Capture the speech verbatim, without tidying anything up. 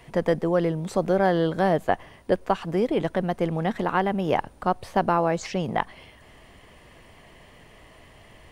تدى الدول المصدرة للغاز للتحضير لقمة المناخ العالمية كوب سبعة وعشرين